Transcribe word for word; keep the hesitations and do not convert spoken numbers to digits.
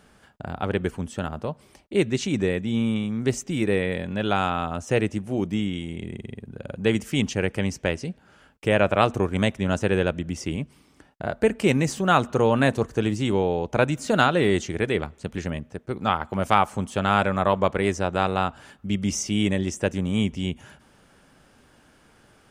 uh, avrebbe funzionato, e decide di investire nella serie tivù di David Fincher e Kevin Spacey, che era tra l'altro un remake di una serie della B B C, uh, perché nessun altro network televisivo tradizionale ci credeva, semplicemente. No, come fa a funzionare una roba presa dalla B B C negli Stati Uniti?